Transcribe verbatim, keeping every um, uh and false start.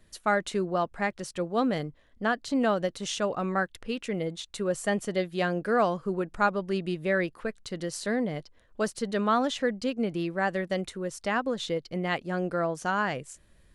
It's far too well-practiced a woman not to know that to show a marked patronage to a sensitive young girl who would probably be very quick to discern it was to demolish her dignity rather than to establish it in that young girl's eyes.